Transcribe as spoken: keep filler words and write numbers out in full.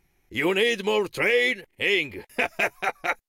You need more training?